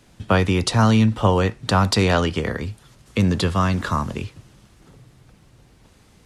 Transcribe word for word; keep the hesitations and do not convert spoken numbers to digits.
by the Italian poet Dante Alighieri in the Divine Comedy.